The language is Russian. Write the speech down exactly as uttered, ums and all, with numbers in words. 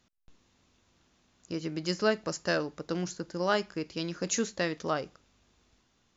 я тебе дизлайк поставила потому что ты лайкает я не хочу ставить лайк